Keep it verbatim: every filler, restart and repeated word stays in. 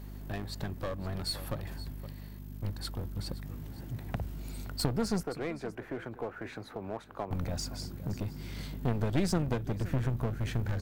times ten power minus five meters square per second. Okay. So this is the range of diffusion coefficients for most common gases. Okay, and the reason that the diffusion coefficient has